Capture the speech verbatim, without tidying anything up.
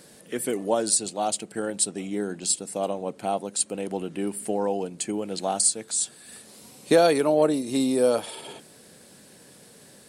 If it was his last appearance of the year, just a thought on what Pavelek's been able to do, four oh and two in his last six? Yeah, you know what, he, he uh,